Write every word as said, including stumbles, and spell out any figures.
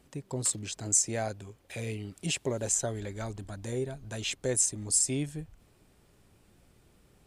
consubstanciado em exploração ilegal de madeira da espécie Mucive,